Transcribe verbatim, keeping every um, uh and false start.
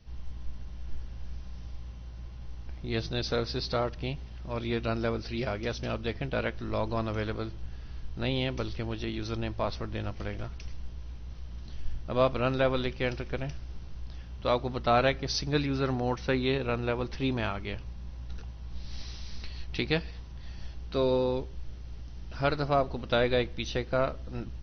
ये इसने service start की और ये रन लेवल थ्री आ गया। इसमें आप देखें डायरेक्ट लॉग ऑन अवेलेबल नहीं है, बल्कि मुझे यूज़र नेम पासवर्ड देना पड़ेगा। अब आप रन लेवल लिख के एंटर करें तो आपको बता रहा है कि सिंगल यूज़र मोड से ये रन लेवल थ्री में आ गया। ठीक है, तो हर दफ़ा आपको बताएगा एक पीछे का